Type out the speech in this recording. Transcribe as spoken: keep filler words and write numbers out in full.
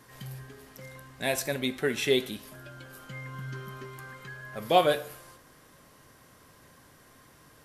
That's going to be pretty shaky. Above it,